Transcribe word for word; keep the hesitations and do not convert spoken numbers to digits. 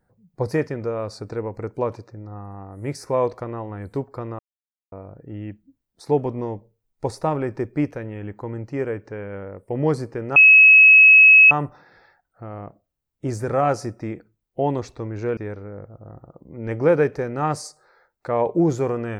Podsjetim da se treba pretplatiti na Mixcloud kanal, na YouTube kanal i slobodno postavljajte pitanje ili komentirajte, pomozite nam izraziti ono što mi želite, jer ne gledajte nas kao uzorne